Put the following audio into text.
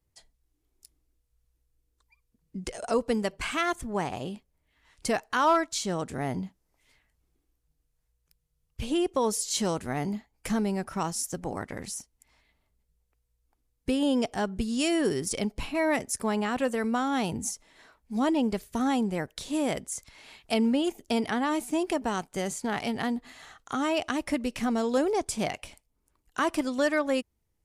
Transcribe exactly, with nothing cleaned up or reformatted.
d- open the pathway to our children, people's children coming across the borders, being abused, and parents going out of their minds wanting to find their kids. And me, and, and I think about this, and, I, and, and I, I could become a lunatic. I could literally